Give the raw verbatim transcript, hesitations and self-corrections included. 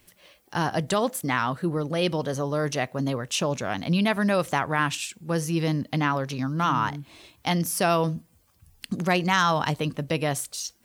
uh, adults now who were labeled as allergic when they were children. And you never know if that rash was even an allergy or not. Mm. And so right now, I think the biggest